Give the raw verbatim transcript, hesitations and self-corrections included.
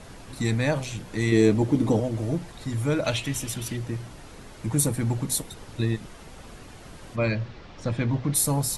qui émergent et beaucoup de grands groupes qui veulent acheter ces sociétés. Du coup, ça fait beaucoup de sens. Les... Ouais, ça fait beaucoup de sens